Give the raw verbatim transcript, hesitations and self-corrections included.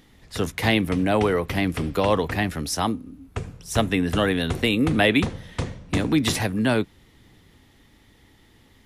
sort of came from nowhere or came from God or came from some something that's not even a thing, maybe. You know, we just have no